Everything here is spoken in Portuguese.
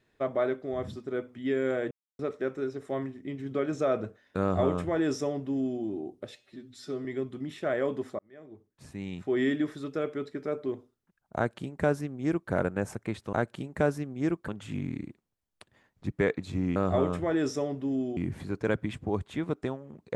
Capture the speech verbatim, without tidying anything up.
trabalha com a fisioterapia dos atletas de forma individualizada. Uhum. A última lesão do, acho que, se não me engano, do Michael, do Flamengo, sim, foi ele o fisioterapeuta que tratou. Aqui em Casimiro, cara, nessa questão. Aqui em Casimiro, de. De, de, A uhum, última lesão do. de fisioterapia esportiva tem um.